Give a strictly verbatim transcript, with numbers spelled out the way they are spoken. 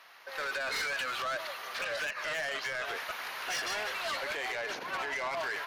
So that's when it was right there. Yeah, exactly. Okay, guys, here we go on three.